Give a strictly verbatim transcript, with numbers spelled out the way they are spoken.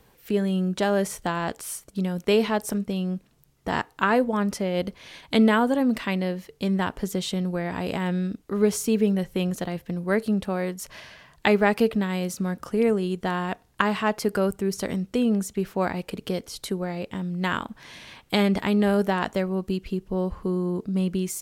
feeling jealous that, you know, they had something that I wanted. And now that I'm kind of in that position where I am receiving the things that I've been working towards, I recognize more clearly that I had to go through certain things before I could get to where I am now. And I know that there will be people who maybe